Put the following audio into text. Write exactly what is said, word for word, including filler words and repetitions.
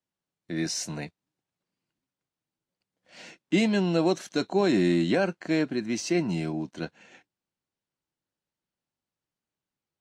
весны. Именно вот в такое яркое предвесеннее утро